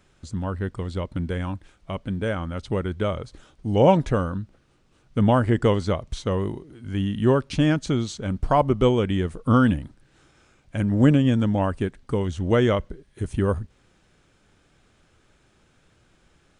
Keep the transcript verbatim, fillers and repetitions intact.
The market goes up and down, up and down. That's what it does. Long term, the market goes up. So the your chances and probability of earning and winning in the market goes way up if you're